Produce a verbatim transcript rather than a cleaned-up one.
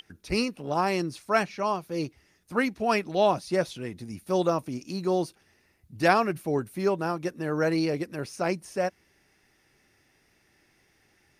thirteenth. Lions fresh off a three-point loss yesterday to the Philadelphia Eagles down at Ford Field. Now getting their ready, uh, getting their sights set